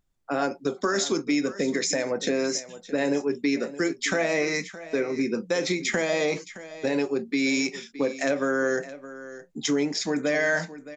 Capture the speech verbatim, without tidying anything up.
Uh, the first would be the finger sandwiches, then it would be the fruit tray, then it would be the veggie tray, then it would be whatever drinks were there.